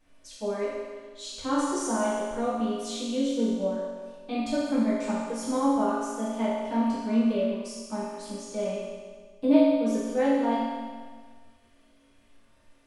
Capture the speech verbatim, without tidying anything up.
For it, she tossed aside the pearl beads she usually wore and took from her trunk the small box that had come to Green Gables on Christmas Day. In it was a thread like